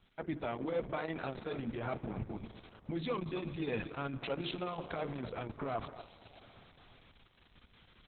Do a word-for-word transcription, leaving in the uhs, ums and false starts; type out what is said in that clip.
capital where buying and selling dey happen. Museum dey there and traditional carvings and crafts.